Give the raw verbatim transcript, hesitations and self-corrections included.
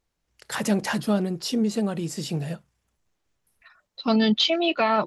가장 자주 하는 취미 생활이 있으신가요? 저는 취미가